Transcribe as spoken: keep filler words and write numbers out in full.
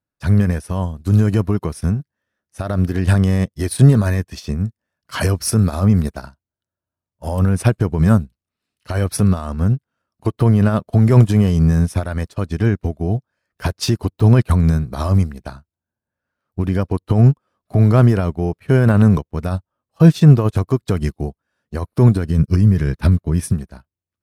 장면에서 눈여겨볼 것은 사람들을 향해 예수님 안에 드신 가엾은 마음입니다. 어언을 살펴보면 가엾은 마음은 고통이나 공경 중에 있는 사람의 처지를 보고 같이 고통을 겪는 마음입니다. 우리가 보통 공감이라고 표현하는 것보다 훨씬 더 적극적이고 역동적인 의미를 담고 있습니다.